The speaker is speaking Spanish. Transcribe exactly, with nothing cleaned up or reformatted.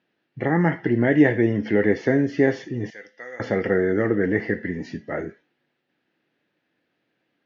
Ramas primarias de inflorescencias insertadas alrededor del eje principal.